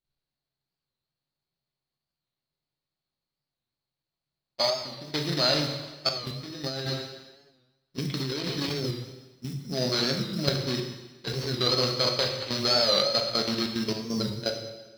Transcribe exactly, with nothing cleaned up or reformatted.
Ah, fica demais. Ah, fica demais. Incrível, incrível. Muito bom, velho. É muito bom esse- essa situação que tá pertinho da, da família de novo, né?